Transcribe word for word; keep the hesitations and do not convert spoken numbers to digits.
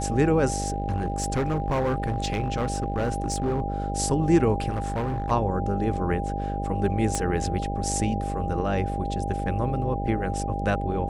As little as an external power can change or suppress this will, so little can a foreign power deliver it from the miseries which proceed from the life which is the phenomenal appearance of that will